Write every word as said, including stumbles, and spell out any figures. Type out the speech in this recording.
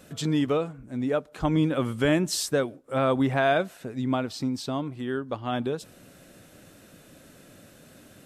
Geneva and the upcoming events that uh, we have. You might have seen some here behind us.